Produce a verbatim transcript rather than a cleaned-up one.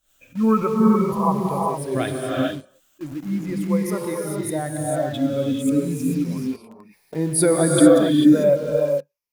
You're the first object of right, right. It's the easiest way. It's not the exact analogy, but it's the easiest one. And so I do think that